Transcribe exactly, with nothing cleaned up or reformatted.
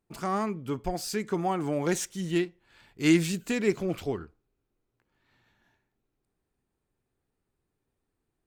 en train de penser comment elles vont resquiller et éviter les contrôles.